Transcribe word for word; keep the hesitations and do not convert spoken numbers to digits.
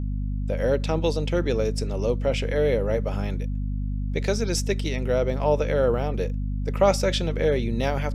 The air tumbles and turbulates in the low pressure area right behind it. Because it is sticky and grabbing all the air around it, the cross-section of air you now have